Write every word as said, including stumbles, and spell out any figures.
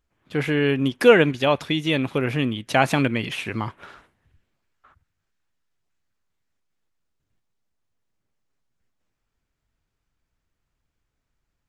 就是你个人比较推荐或者是你家乡的美食吗？